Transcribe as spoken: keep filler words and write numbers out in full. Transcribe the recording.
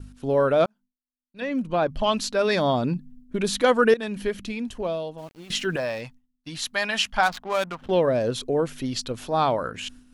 Florida, named by Ponce de Leon, who discovered it in fifteen twelve on Easter Day, the Spanish Pascua de Flores, or Feast of Flowers.